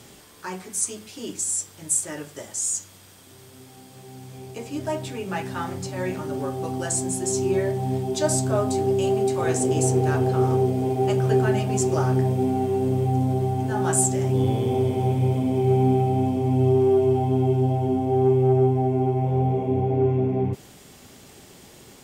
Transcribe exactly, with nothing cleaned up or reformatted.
I could see peace instead of this. If you'd like to read my commentary on the workbook lessons this year, just go to amy torres a s i m dot com and click on Amy's blog. Namaste.